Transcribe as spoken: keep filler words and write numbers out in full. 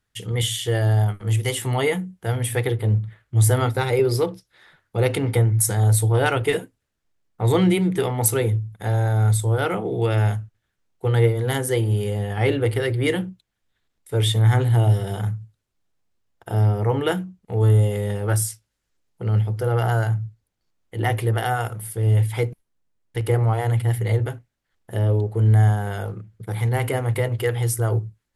مش مش آه، مش بتعيش في ميه، تمام. مش فاكر كان المسمى بتاعها ايه بالظبط، ولكن كانت آه، صغيره كده. اظن دي بتبقى مصريه، آه صغيره، وكنا جايبين لها زي آه، علبه كده كبيره، فرشناها لها آه رمله وبس. كنا بنحط لها بقى الاكل بقى في في حته كده معينه كده في العلبه. آه وكنا فاتحين لها كده مكان كده، بحيث لو